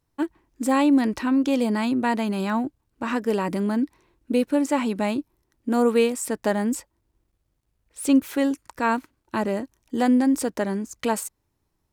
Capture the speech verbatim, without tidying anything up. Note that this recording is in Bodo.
जाय मोनथाम गेलेनाय बादायनायाव बाहागो लादोंमोन, बेफोर जाहैबाय नर्वे शतरन्ज, सिंकफील्ड काप आरो लन्दन शतरन्ज क्लासिक।